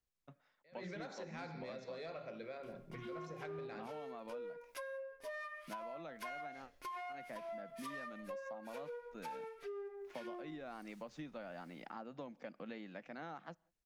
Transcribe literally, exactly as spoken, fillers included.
مش مصري بنفس الحجم يا مصري صغيره، خلي بالك مش بنفس الحجم اللي ما عندنا. هو ما بقول لك ما بقول لك غالبا يعني كانت مبنيه من مستعمرات فضائيه يعني بسيطه، يعني عددهم كان قليل، لكن انا حاسس